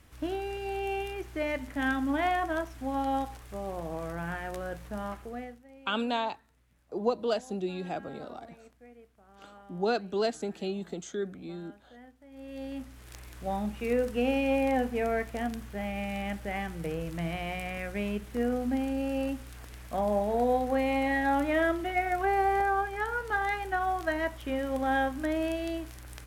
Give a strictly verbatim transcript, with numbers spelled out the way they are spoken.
He said, come, let us walk, for I would talk with thee. I'm not, what blessing do you have in your life? What blessing can you contribute? Won't you give your consent and be married to me? Oh, William, dear William, I know that you love me.